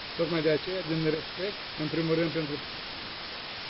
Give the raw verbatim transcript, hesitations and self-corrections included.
Tocmai de aceea, din respect, în primul rând pentru